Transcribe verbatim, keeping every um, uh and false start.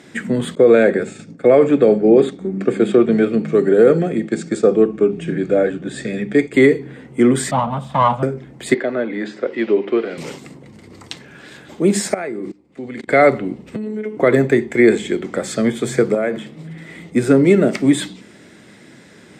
com os colegas Cláudio Dal Bosco, professor do mesmo programa e pesquisador de produtividade do C N P Q, e Luciana Souza, psicanalista e doutoranda. O ensaio, publicado no número quarenta e três de Educação e Sociedade, examina o